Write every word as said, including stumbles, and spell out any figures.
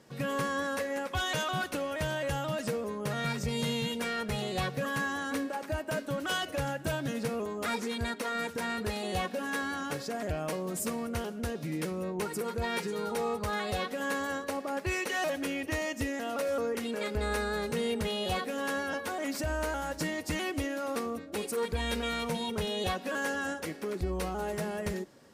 Kaya baya ojo ya ya ojo Azina beyaka Bakata tunakata mijo Azina kata beyaka Shaya osuna nabiyo Wotogajo o mayaka Baba D J mi D J o inana mi meyaka Aisha chichi mi o Wotogana o meyaka Ipojo aya